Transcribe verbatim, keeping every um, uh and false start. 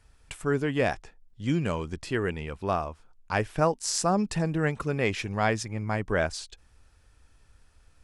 Further yet, you know the tyranny of love. I felt some tender inclination rising in my breast.